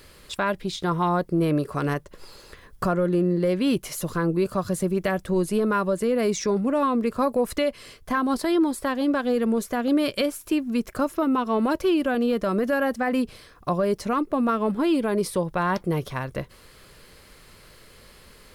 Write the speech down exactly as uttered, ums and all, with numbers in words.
کشور پیشنهاد نمی کند. کارولین لویت، سخنگوی کاخ سفید، در توضیح مواضع رئیس جمهور آمریکا گفته تماس‌های مستقیم و غیر مستقیم استیو ویتکاف با مقامات ایرانی ادامه دارد، ولی آقای ترامپ با مقام‌های ایرانی صحبت نکرده.